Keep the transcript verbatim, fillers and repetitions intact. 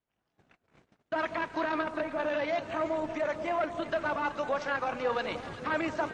तर्का कुरा मात्रै गरेर एक ठाउँमा उभिएर केवल शुद्धतावादको घोषणा गर्ने हो भने हामी